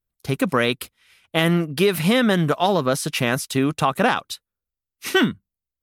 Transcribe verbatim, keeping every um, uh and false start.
take a break, and give him and all of us a chance to talk it out. Hmm.